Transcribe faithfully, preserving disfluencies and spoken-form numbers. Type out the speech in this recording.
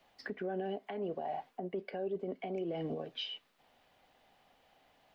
It could run anywhere and be coded in any language.